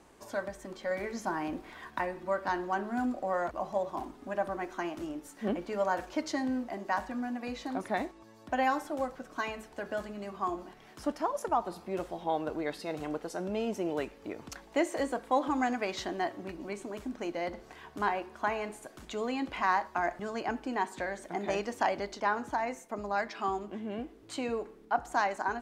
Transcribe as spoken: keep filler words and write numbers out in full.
Service interior design. I work on one room or a whole home, whatever my client needs. Mm-hmm. I do a lot of kitchen and bathroom renovations. Okay. But I also work with clients if they're building a new home. So tell us about this beautiful home that we are standing in with this amazing lake view. This is a full home renovation that we recently completed. My clients, Julie and Pat, are newly empty nesters, okay. and they decided to downsize from a large home mm-hmm. to upsize on a